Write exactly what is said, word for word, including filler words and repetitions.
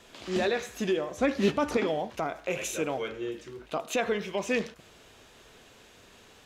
Il a l'air stylé, hein. C'est vrai qu'il est pas très grand, hein. Putain, excellent. Tu sais à quoi il me fait penser?